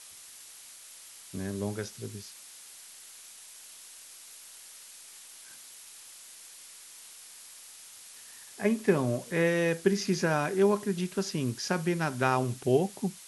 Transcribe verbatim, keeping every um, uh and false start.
né? Longas tradições. Ah, então, eh, precisa eu acredito, assim, saber nadar um pouco,